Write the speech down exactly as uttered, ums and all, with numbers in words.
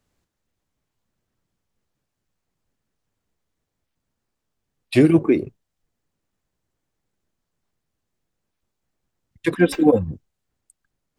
じゅうろくい。めちゃくちゃすごいね。